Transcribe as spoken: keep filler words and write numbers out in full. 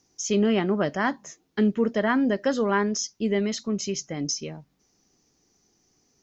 Si no hi ha novetat, en portaran de casolans i de més consistència.